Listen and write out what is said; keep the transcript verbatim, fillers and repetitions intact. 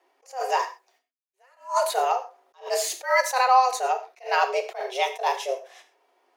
So that, that altar, and the spirits at that altar can now be projected at you.